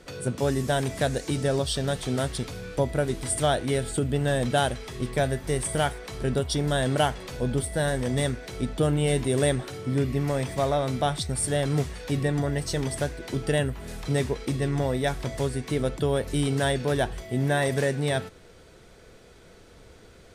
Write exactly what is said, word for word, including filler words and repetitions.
za bolji dan i kada ide loše naći način popraviti stvar, jer sudbina je dar i kada te je strah, pred očima je mrak, odustajanja nema i to nije dilema. Ljudi moji, hvala vam baš na svemu, idemo, nećemo stati u trenu, nego idemo, jaka pozitiva, to je i najbolja i najvrednija